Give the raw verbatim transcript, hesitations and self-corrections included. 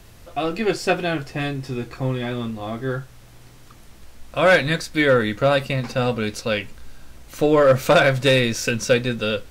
I'll give it a seven out of ten to the Coney Island Lager. Alright, next beer. You probably can't tell, but it's like four or five days since I did the